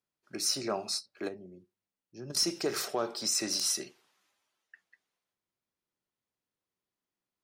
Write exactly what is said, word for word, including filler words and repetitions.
Le silence, la nuit, je ne sais quel froid qui saisissait.